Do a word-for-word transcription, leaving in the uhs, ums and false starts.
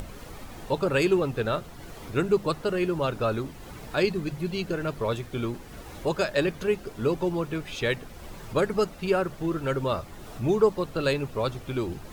ఒక రైలు వంతెన, రెండు కొత్త రైలు మార్గాలు, ఐదు విద్యుదీకరణ ప్రాజెక్టులు, ఒక electric locomotive shed, బఢ్ Bakhtiyar poor నడుమ మూడో కొత్త లైను ప్రాజెక్టులు